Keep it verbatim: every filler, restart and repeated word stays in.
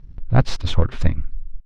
That's the sort of thing